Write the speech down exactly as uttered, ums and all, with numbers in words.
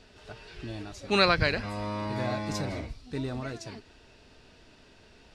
Main আছে। কোন এলাকা এটা? এটা ইছারি, তেলিয়ামরা ইছারি।